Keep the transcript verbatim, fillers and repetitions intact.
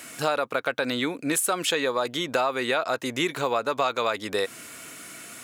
ನಿರ್ಧಾರ ಪ್ರಕಟಣೆಯು ನಿಸ್ಸಂಶಯವಾಗಿ ದಾವೆಯ ಅತಿ ದೀರ್ಘವಾದ ಭಾಗವಾಗಿದೆ.